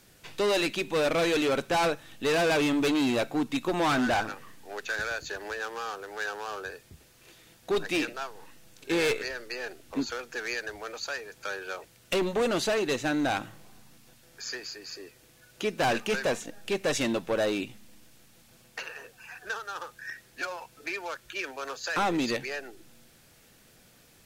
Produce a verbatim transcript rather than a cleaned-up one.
Todo el equipo de Radio Libertad le da la bienvenida. Cuti, ¿cómo anda? Bueno, muchas gracias, muy amable, muy amable. Cuti, eh, bien, bien, con suerte bien, en Buenos Aires está yo. ¿En Buenos Aires anda? Sí, sí, sí. ¿Qué tal? ¿Qué estás, qué está haciendo por ahí? No, no, yo vivo aquí en Buenos Aires. Ah, mire. Si bien